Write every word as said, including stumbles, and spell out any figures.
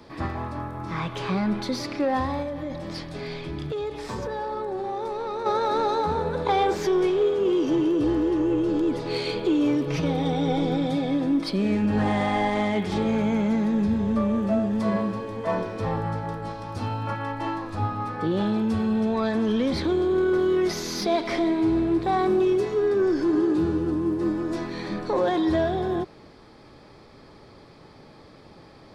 I can't describe it. It's so warm and sweet. You can't imagine. In one little second I knew what love